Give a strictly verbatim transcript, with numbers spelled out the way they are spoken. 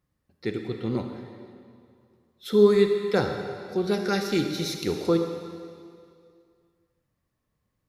ってることの、そういった小賢しい知識を超え